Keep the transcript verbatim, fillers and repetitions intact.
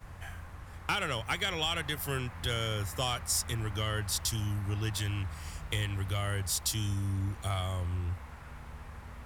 I don't know. I got a lot of different uh, thoughts in regards to religion, in regards to um,